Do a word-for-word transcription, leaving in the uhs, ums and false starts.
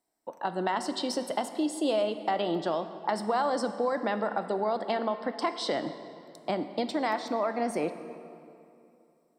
of the Massachusetts S P C A at Angel, as well as a board member of the World Animal Protection, an international organization